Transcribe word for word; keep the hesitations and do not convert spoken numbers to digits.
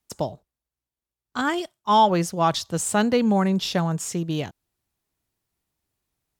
I always watch the Sunday morning show on C B S.